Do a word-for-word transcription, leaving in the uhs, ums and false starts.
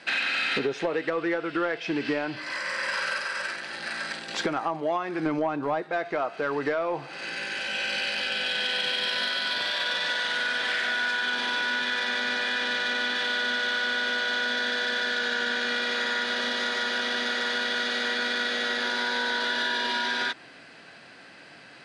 We'll just let it go the other direction again. It's going to unwind and then wind right back up. There we go.